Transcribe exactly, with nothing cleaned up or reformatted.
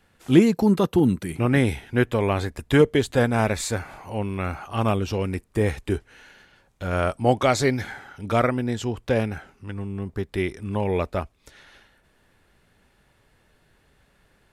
Liikuntatunti. No niin, nyt ollaan sitten työpisteen ääressä, on analysoinnit tehty. Äh, mokasin Garminin suhteen, minun piti nollata